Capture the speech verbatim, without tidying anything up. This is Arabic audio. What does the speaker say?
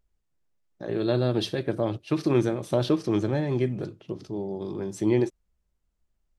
ايوه، لا لا مش فاكر طبعا، شفته من زمان، اصل انا شفته من زمان جدا، شفته من سنين.